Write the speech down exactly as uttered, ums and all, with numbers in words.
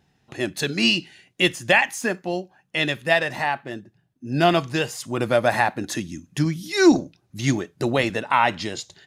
him. To me, it's that simple. And if that had happened, none of this would have ever happened to you. Do you view it the way that I just